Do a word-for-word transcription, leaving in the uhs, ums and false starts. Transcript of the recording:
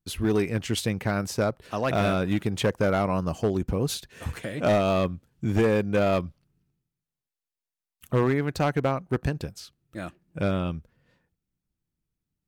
This really interesting concept. I like that. Uh, you can check that out on the Holy Post. Okay. Um, then, um, or we even talk about repentance. Yeah. Um,